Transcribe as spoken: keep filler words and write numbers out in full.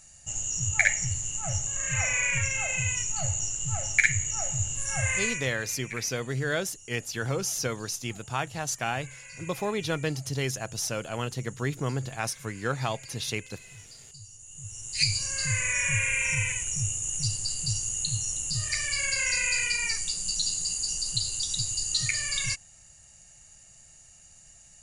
Hey there, Super Sober Heroes. It's your host, Sober Steve, the podcast guy. And before we jump into today's episode, I want to take a brief moment to ask for your help to shape the...